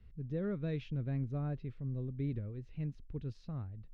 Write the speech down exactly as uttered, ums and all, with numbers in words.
The derivation of anxiety from the libido is hence put aside,